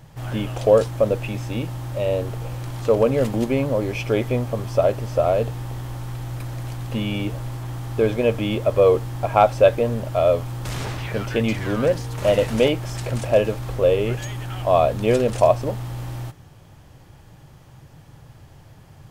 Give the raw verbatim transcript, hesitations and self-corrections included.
the port from the P C. And so when you're moving or you're strafing from side to side, the there's going to be about a half second of continued movement, and it makes competitive play uh, nearly impossible.